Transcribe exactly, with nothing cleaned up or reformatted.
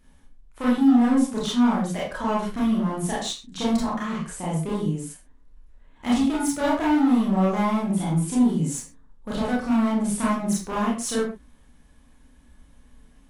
For he knows the charms that carve fame on such gentle acts as these. And he can spread thy name o'er lands and seas, whatever clime the sun's bright sur-